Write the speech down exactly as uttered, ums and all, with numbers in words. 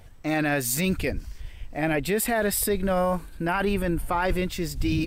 and a zinkin. And I just had a signal not even five inches deep